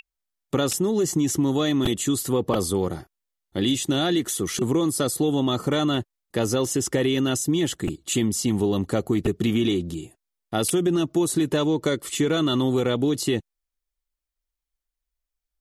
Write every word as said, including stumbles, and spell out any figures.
Проснулось несмываемое чувство позора. Лично Алексу шеврон со словом «охрана» казался скорее насмешкой, чем символом какой-то привилегии. Особенно после того, как вчера на новой работе